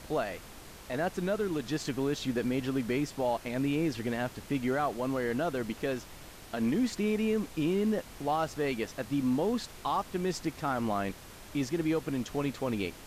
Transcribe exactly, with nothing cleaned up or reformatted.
play. And that's another logistical issue that Major League Baseball and the A's are going to have to figure out one way or another, because a new stadium in Las Vegas at the most optimistic timeline is going to be open in twenty twenty-eight.